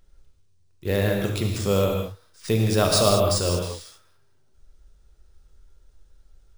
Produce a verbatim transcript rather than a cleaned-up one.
Yeah, looking for things outside myself.